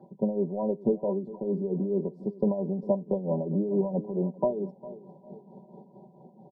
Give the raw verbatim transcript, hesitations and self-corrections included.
we can always want to take all these crazy ideas of systemizing something or an idea we want to put in place,